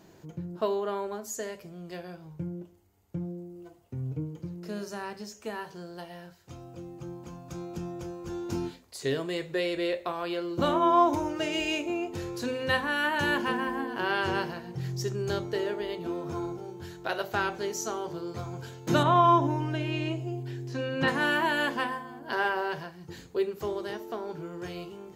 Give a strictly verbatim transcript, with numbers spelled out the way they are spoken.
Hold on one second, girl, 'cause I just gotta laugh. Tell me, baby, are you lonely tonight? Sitting up there in your home, by the fireplace all alone. Lonely tonight, waiting for that phone to ring.